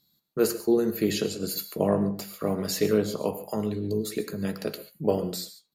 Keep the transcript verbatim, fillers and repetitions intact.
The schooling fissure is formed from a series of only loosely connected bones.